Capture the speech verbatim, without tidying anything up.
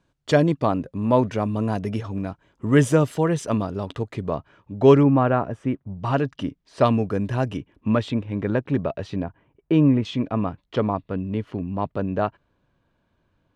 ꯆꯅꯤꯄꯥꯟ ꯃꯧꯗ꯭ꯔꯥ ꯃꯉꯥꯗꯒꯤ ꯍꯧꯅ ꯔꯤꯖꯔꯚ ꯐꯣꯔꯦꯁꯠ ꯑꯃ ꯂꯥꯎꯊꯣꯛꯈꯤꯕ ꯒꯣꯔꯨꯃꯥꯔꯥ ꯑꯁꯤ ꯚꯥꯔꯠꯀꯤ ꯁꯥꯃꯨꯒꯟꯙꯥꯒꯤ ꯃꯁꯤꯡ ꯍꯦꯟꯒꯠꯂꯛꯂꯤꯕ ꯑꯁꯤꯅ ꯏꯪ ꯂꯤꯁꯤꯡ ꯑꯃ ꯆꯃꯥꯄꯟ ꯅꯤꯐꯨ ꯃꯥꯄꯟꯗ